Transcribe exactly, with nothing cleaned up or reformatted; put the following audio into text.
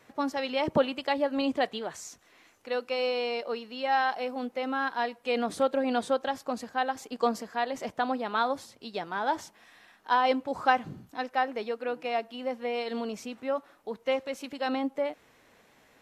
Responsabilidades políticas y administrativas. Creo que hoy día es un tema al que nosotros y nosotras, concejalas y concejales, estamos llamados y llamadas a empujar, alcalde. Yo creo que aquí desde el municipio, usted específicamente